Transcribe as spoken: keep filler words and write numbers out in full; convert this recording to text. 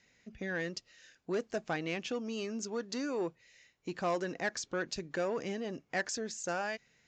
parent with the financial means would do. He called an expert to go in and exercise